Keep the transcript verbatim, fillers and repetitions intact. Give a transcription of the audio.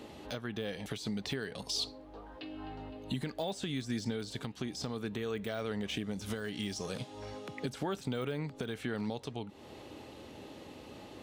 every day for some materials. You can also use these nodes to complete some of the daily gathering achievements very easily. It's worth noting that if you're in multiple